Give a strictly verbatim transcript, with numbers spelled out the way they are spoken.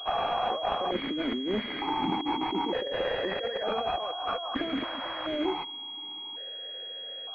He's gonna go to the